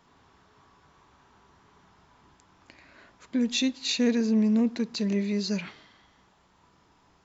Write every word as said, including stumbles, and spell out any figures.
включить через минуту телевизор